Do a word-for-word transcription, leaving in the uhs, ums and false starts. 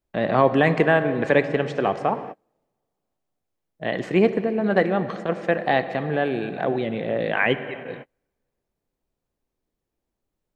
آه، هو بلانك ده اللي فرق كتير مش تلعب صح؟ آه، الفري هيت ده اللي انا تقريبا بختار فرقه كامله ال- او يعني آه، عادي.